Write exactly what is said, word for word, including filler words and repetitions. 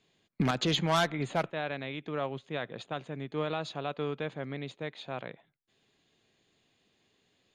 Matxismoak gizartearen egitura guztiak estaltzen dituela salatu dute feministek sarri.